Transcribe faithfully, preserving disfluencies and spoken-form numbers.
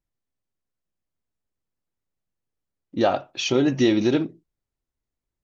Ya şöyle diyebilirim.